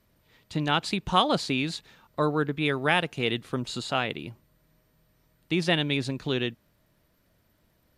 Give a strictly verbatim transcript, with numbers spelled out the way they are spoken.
to Nazi policies or were to be eradicated from society. These enemies included